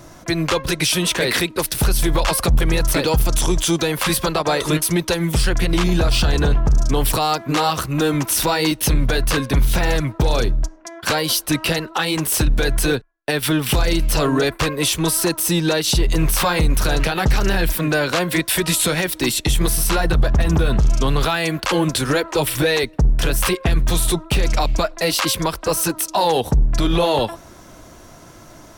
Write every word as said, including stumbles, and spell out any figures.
Bin doppelte Geschwindigkeit, kriegt auf die Fresse wie bei Oscar Premierzeit. Geht Opfer zurück zu deinem Fließband dabei. Drückst mit deinem Wischel keine lila Scheine. Nun frag nach nem zweiten Battle, dem Fanboy reichte kein Einzelbattle. Er will weiter rappen, ich muss jetzt die Leiche in Zweien trennen. Keiner kann helfen, der Reim wird für dich zu heftig. Ich muss es leider beenden. Nun reimt und rappt auf weg. Press T M, pust du Keck, aber echt, ich mach das jetzt auch, du Loch.